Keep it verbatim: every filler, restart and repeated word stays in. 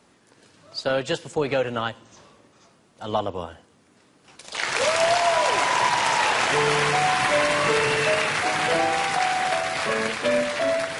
So just before we go tonight, a lullaby.